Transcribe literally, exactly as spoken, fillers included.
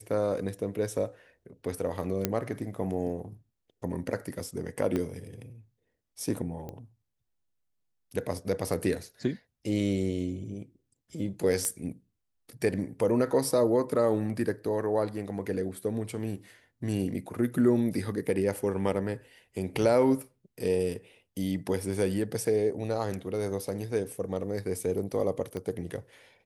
esta, en esta empresa, pues trabajando de marketing como, como en prácticas de becario, de, sí, como de, pas- de pasatías. Sí, Y, y pues ter- por una cosa u otra, un director o alguien como que le gustó mucho mi, mi, mi currículum, dijo que quería formarme en cloud. eh, y pues desde allí empecé una aventura de dos años de formarme desde cero en toda la parte técnica.